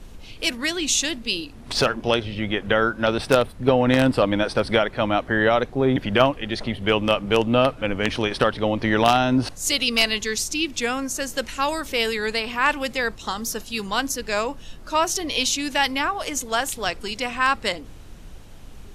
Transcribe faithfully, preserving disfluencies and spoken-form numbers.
It really should be. Certain places you get dirt and other stuff going in, so I mean that stuff's got to come out periodically. If you don't, it just keeps building up and building up, and eventually it starts going through your lines. City Manager Steve Jones says the power failure they had with their pumps a few months ago caused an issue that now is less likely to happen.